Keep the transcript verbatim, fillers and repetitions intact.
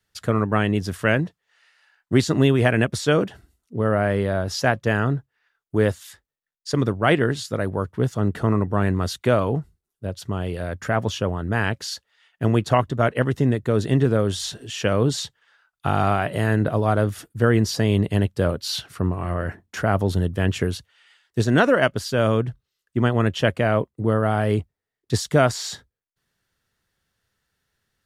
Conan O'Brien Needs a Friend. Recently, we had an episode where I uh, sat down with some of the writers that I worked with on Conan O'Brien Must Go. That's my uh, travel show on Max. And we talked about everything that goes into those shows uh, and a lot of very insane anecdotes from our travels and adventures. There's another episode you might want to check out where I discuss